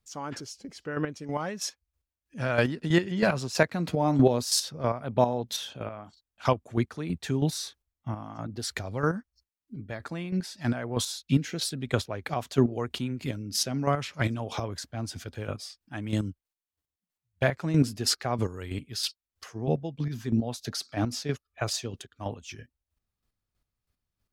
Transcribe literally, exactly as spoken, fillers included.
scientist experimenting ways? Uh, y- yeah, the second one was uh, about uh, how quickly tools uh, discover backlinks. And I was interested because, like, after working in SEMrush, I know how expensive it is. I mean, backlinks discovery is probably the most expensive S E O technology.